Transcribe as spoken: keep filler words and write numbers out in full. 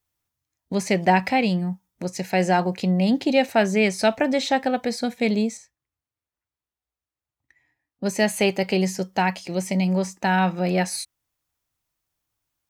Você dá carinho, você faz algo que nem queria fazer só para deixar aquela pessoa feliz. Você aceita aquele sotaque que você nem gostava e assume